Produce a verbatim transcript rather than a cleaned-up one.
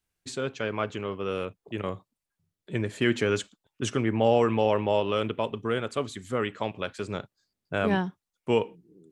research. I imagine over the, you know, in the future, there's there's going to be more and more and more learned about the brain. It's obviously very complex, isn't it? Um, yeah. But